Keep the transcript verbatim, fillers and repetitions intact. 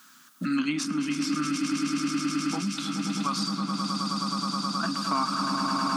Ein riesen, riesen Punkt, was einfach